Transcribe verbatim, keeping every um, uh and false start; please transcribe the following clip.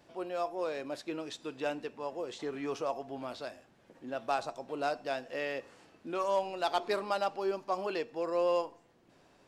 Po niyo ako eh, maski nung estudyante po ako, eh, seryoso ako bumasa eh. Binabasa ko po lahat yan. Eh, noong nakapirma na po yung panghuli, puro